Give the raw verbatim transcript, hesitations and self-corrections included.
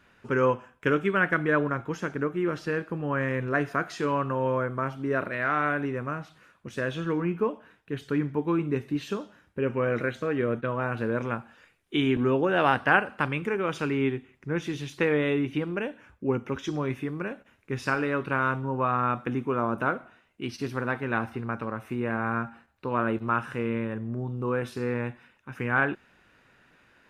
Pero creo que iban a cambiar alguna cosa. Creo que iba a ser como en live action o en más vida real y demás. O sea, eso es lo único que estoy un poco indeciso, pero por el resto yo tengo ganas de verla. Y luego de Avatar, también creo que va a salir, no sé si es este diciembre o el próximo diciembre, que sale otra nueva película de Avatar. Y sí es verdad que la cinematografía, toda la imagen, el mundo ese, al final